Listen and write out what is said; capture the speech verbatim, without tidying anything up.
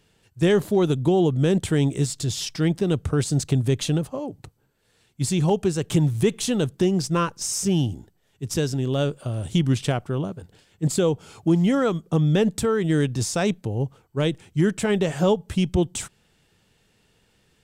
Therefore, the goal of mentoring is to strengthen a person's conviction of hope. You see, hope is a conviction of things not seen. It says in eleven, uh, Hebrews chapter eleven. And so when you're a, a mentor and you're a disciple, right, you're trying to help people tr-